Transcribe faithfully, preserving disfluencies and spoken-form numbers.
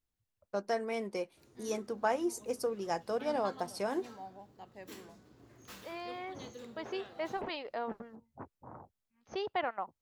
Totalmente. ¿Y en tu país es obligatoria la 얼마나 더 많이 votación? 먹어? 나 배불러. Es, pues sí, eso me, um, sí, pero no.